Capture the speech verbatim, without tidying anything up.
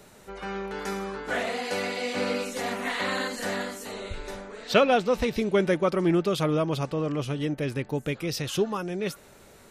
Son las doce y cincuenta y cuatro minutos. Saludamos a todos los oyentes de COPE que se suman en este